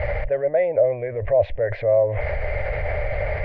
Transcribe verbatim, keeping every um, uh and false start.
There remain only the prospects of